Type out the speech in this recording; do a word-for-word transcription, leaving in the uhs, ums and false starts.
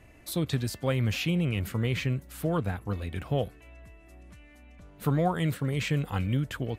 so to display machining information for that related hole. For more information on new tool